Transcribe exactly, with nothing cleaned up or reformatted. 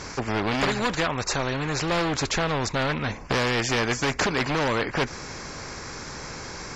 But it would get on the telly. I mean, there's loads of channels now, isn't there? There is, yeah. There's, they couldn't ignore it, could